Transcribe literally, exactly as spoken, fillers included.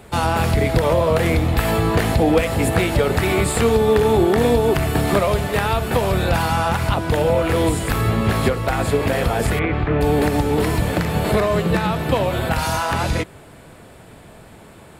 Γρηγόρη που έχεις τη γιορτή σου, χρόνια πολλά από όλους γιορτάζουμε μαζί σου. Χρόνια πολλά.